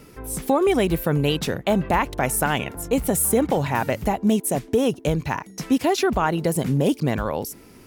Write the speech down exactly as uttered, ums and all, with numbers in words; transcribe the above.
Formulated from nature and backed by science, it's a simple habit that makes a big impact. Because your body doesn't make minerals,